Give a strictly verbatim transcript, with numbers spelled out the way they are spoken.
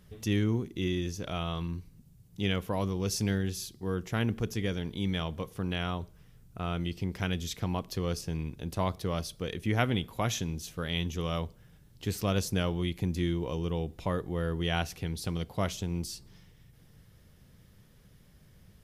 do is, um, you know, for all the listeners, we're trying to put together an email, but for now, um, you can kind of just come up to us and, and talk to us. But if you have any questions for Angelo, just let us know. We can do a little part where we ask him some of the questions.